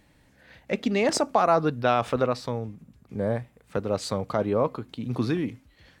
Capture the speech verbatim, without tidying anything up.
É que nem essa parada da federação, né, Federação Carioca, que inclusive